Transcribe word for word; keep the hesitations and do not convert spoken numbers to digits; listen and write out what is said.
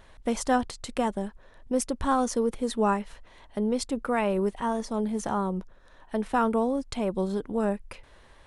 They started together, Mister Palliser with his wife, and Mister Grey with Alice on his arm, and found all the tables at work.